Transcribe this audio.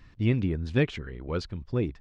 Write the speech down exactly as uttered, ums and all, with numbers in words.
The Indians' victory was complete.